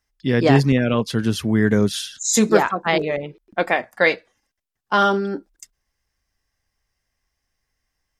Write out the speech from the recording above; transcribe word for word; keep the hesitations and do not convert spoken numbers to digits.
Yeah, yeah, Disney adults are just weirdos. Super yeah, fucking I agree. Okay, great. Um,